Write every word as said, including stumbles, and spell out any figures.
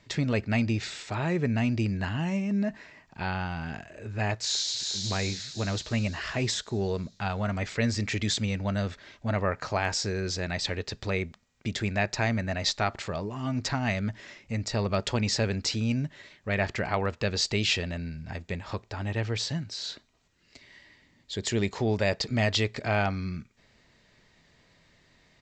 between like ninety-five and ninety-nine. Uh, that's my, when I was playing in high school, uh, one of my friends introduced me in one of, one of our classes, and I started to play between that time, and then I stopped for a long time until about twenty seventeen, right after Hour of Devastation, and I've been hooked on it ever since. So it's really cool that Magic, um,